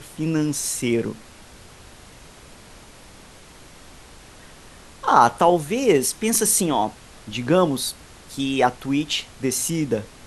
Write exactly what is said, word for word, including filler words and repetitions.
financeiro. Ah, talvez, pensa assim, ó, digamos que a Twitch decida